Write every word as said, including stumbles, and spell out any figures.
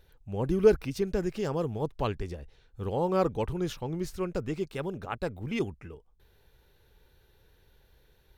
Modular কিচেনটা দেখে আমার মত পাল্টে যায়। রং আর গঠনের সংমিশ্রণটা দেখে কেমন গা টা গুলিয়ে উঠল!